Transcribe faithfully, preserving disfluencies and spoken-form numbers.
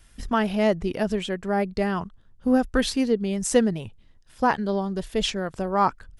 With my head the others are dragged down, who have preceded me in simony, flattened along the fissure of the rock,